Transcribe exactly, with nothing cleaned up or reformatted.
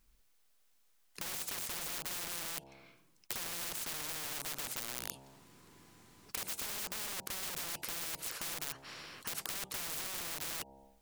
To ste sa zabavili, kým ja som bola vo väzení. Keď ste neboli povedali koniec choroba a v krutom zóne